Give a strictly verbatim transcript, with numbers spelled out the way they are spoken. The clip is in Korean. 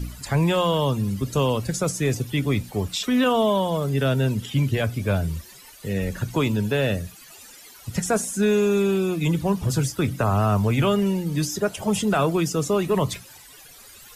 작년부터 텍사스에서 뛰고 있고 칠 년이라는 긴 계약 기간 예, 갖고 있는데 텍사스 유니폼을 벗을 수도 있다. 뭐 이런 뉴스가 조금씩 나오고 있어서 이건 어떻게